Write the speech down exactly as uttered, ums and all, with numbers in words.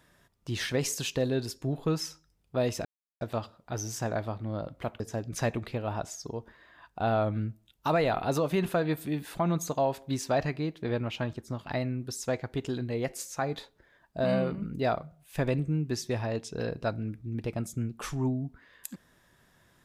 die schwächste Stelle des Buches, weil ich es einfach, also es ist halt einfach nur platt, jetzt halt einen Zeitumkehrer hast, so. Ähm, aber ja, also auf jeden Fall, wir, wir freuen uns darauf, wie es weitergeht. Wir werden wahrscheinlich jetzt noch ein bis zwei Kapitel in der Jetztzeit äh, mhm. ja, verwenden, bis wir halt äh, dann mit der ganzen Crew